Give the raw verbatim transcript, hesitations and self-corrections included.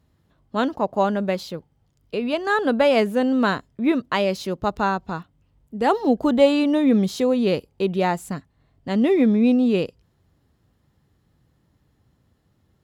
Wɔn kɔkɔɔ no bɛhyew. Ewie n'ano bɛyɛ dzen ma wim ayɛ hyew papaapa. Dɛm mukuda yi no wim hyew yɛ aduasa, na ne wim nwin yɛ